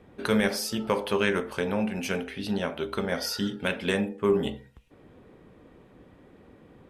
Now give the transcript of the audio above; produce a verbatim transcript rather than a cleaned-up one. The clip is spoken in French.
Commercy porterait le prénom d'une jeune cuisinière de Commercy, Madeleine Paulmier.